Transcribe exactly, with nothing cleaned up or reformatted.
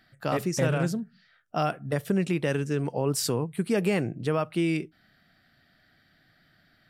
काफ़ी सारा definitely terrorism also, क्योंकि अगेन जब आपकी